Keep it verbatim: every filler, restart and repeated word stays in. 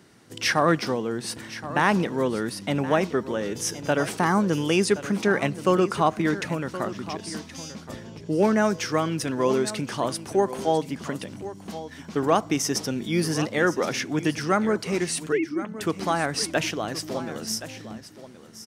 charge rollers, magnet rollers, and wiper blades that are found in laser printer and photocopier toner cartridges. Worn-out drums and rollers can cause poor quality printing. The Rotby system uses an airbrush with a drum rotator spray to apply our specialized formulas.